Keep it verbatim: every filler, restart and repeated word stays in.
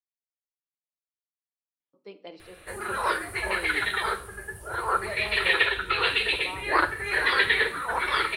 Think that it's just okay to say whatever, you know, people lie.